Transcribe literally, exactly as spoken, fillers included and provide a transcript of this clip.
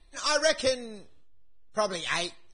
I reckon probably eight.